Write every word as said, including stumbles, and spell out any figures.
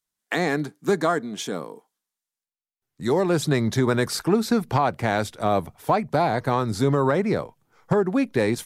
and The Garden Show. You're listening to an exclusive podcast of Fight Back on Zoomer Radio, heard weekdays